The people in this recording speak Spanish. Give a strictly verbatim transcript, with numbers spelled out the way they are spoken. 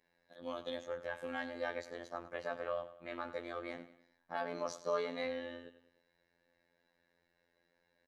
Bueno, he tenido suerte hace un año ya que estoy en esta empresa, pero me he mantenido bien. Ahora mismo estoy en el